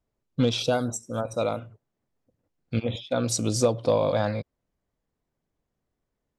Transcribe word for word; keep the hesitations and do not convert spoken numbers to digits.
من الشمس مثلا. من الشمس بالظبط اه يعني.